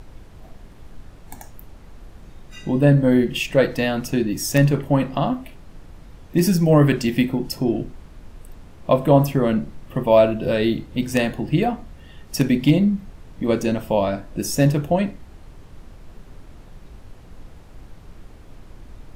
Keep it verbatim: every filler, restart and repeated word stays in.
We'll then move straight down to the center point arc. This is more of a difficult tool. I've gone through and provided an example here. To begin, you identify the center point.